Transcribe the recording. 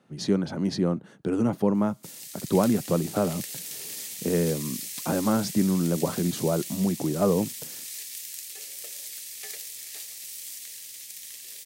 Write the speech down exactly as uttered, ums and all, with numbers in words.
misiones a misión, pero de una forma actual y actualizada. Eh, además tiene un lenguaje visual muy cuidado.